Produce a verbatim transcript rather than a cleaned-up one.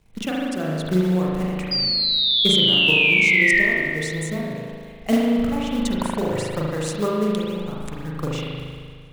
Chuck's eyes grew more penetrating. Isabel believed she was doubting her sincerity, and the impression took force from her slowly getting up from her cushion.